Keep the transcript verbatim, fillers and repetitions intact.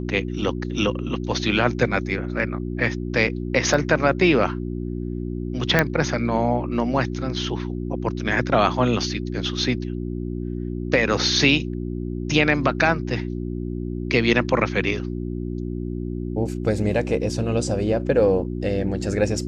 que lo, lo, los posibles alternativas. Bueno, este, esa alternativa, muchas empresas no, no muestran sus oportunidades de trabajo en los sitios, en sus sitios, pero sí tienen vacantes que vienen por referido. Uf, pues mira que eso no lo sabía, pero eh, muchas gracias